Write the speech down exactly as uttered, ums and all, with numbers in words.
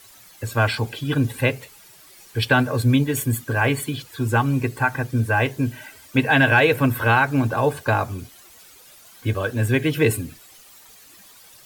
Es war schockierend fett, bestand aus mindestens dreißig zusammengetackerten Seiten mit einer Reihe von Fragen und Aufgaben. Die wollten es wirklich wissen.